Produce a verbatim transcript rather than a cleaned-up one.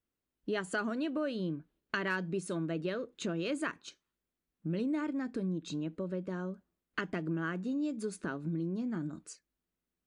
Ja sa ho nebojím a rád by som vedel, čo je zač. Mlynár na to nič nepovedal a tak mládenec zostal v mlyne na noc.